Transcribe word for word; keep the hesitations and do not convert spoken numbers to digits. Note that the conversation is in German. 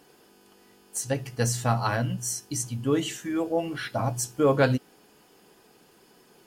Zweck des Vereins ist die Durchführung staatsbürgerlicher